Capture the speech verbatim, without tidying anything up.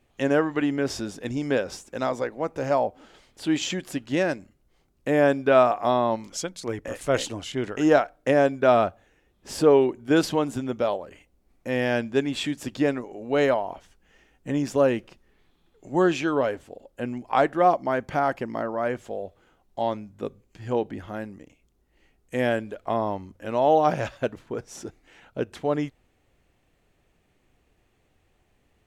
and everybody misses, and he missed. And I was like, what the hell? So he shoots again. And uh, um, essentially a professional and, shooter. Yeah. And uh, so this one's in the belly. And then he shoots again way off. And he's like, where's your rifle? And I dropped my pack and my rifle on the hill behind me. And um, and all I had was a twenty